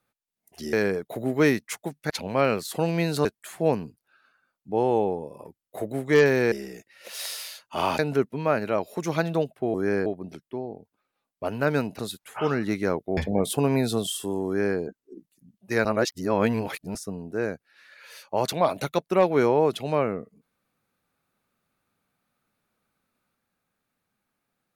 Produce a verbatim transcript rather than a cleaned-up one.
예. 고국의 축구 팬 정말 손흥민 선수의 투혼 뭐 고국의 아 팬들뿐만 아니라 호주 한인동포의 분들도 만나면 선수 투혼을 얘기하고 정말 손흥민 선수에 대한 여인이 있었는데 아 정말 안타깝더라고요. 정말